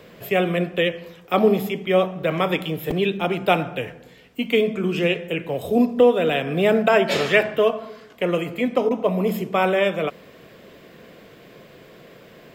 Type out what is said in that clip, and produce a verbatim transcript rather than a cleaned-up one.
especialmente a municipios de más de quince mil habitantes y que incluye el conjunto de las enmiendas y proyectos que los distintos grupos municipales de la